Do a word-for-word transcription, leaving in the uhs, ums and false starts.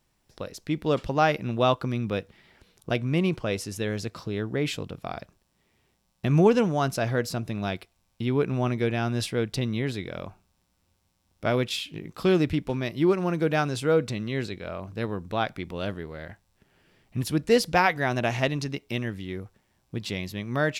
place. People are polite and welcoming, but like many places, there is a clear racial divide. And more than once, I heard something like, you wouldn't want to go down this road ten years ago. By which clearly people meant, you wouldn't want to go down this road ten years ago. There were black people everywhere. And it's with this background that I head into the interview with James McMurtry.